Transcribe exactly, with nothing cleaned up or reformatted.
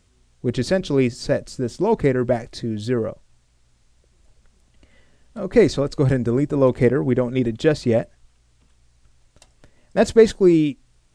which essentially sets this locator back to zero. Okay, so let's go ahead and delete the locator. We don't need it just yet. That's basically